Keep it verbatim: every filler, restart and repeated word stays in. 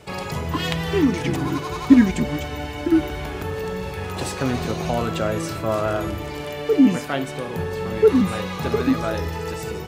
Just coming to apologise for um, my friend's daughter was right. Like, the video about it is just